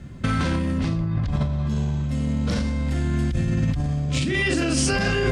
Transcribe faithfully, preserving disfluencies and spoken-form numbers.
Jesus said